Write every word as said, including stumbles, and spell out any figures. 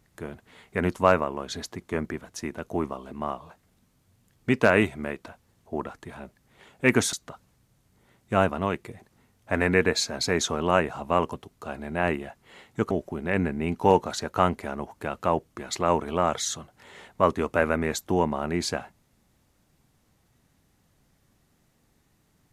sähköön ja nyt vaivalloisesti kömpivät siitä kuivalle maalle. Mitä ihmeitä, huudahti hän. Eikö sitä? Ja aivan oikein. Hänen edessään seisoi laiha valkotukkainen äijä, joka kuin ennen niin kookas ja kankeanuhkea kauppias Lauri Larsson, valtiopäivämies Tuomaan isä.